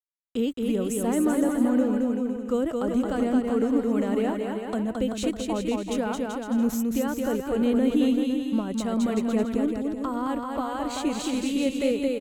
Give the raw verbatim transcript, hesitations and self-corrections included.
एक व्यवसाय मालक म्हणून कर अधिकाऱ्यांकडून होणाऱ्या अनपेक्षित ऑडिटच्या नुसत्या कल्पनेनंही माझ्या मणक्यातून आरपार शिरशिरी येते.